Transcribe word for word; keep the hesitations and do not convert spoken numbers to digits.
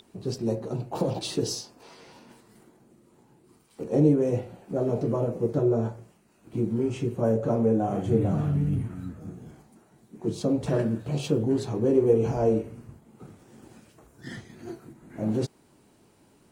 just like unconscious. But anyway, may Allah Tabarak wa Ta'ala give me shifa kamila ajila. Because sometimes the pressure goes very, very high. And just